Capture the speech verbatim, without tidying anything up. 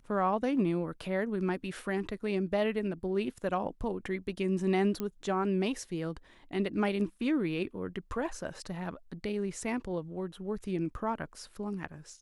For all they knew or cared, we might be frantically embedded in the belief that all poetry begins and ends with John Masefield, and it might infuriate or depress us to have a daily sample of Wordsworthian products flung at us.